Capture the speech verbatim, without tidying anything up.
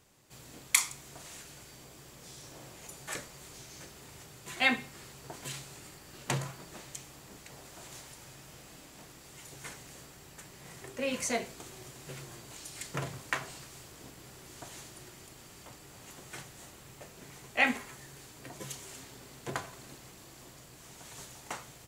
Em. three X L.